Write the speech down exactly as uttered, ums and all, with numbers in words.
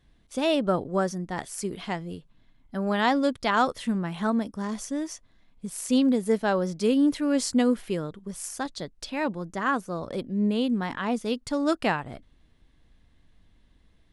Say, but wasn't that suit heavy? And when I looked out through my helmet glasses, it seemed as if I was digging through a snowfield with such a terrible dazzle it made my eyes ache to look at it.